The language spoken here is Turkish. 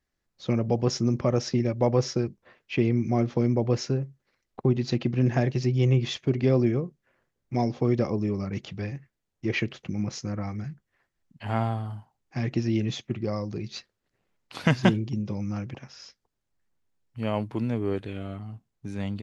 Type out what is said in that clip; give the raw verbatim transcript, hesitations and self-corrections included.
Sonra babasının parasıyla babası şeyin Malfoy'un babası Quidditch ekibinin herkese yeni süpürge alıyor. Malfoy'u da alıyorlar ekibe. Yaşı tutmamasına rağmen. Ha. Herkese yeni süpürge aldığı için. Zengin de onlar biraz. Ya bu ne böyle ya? Zengin.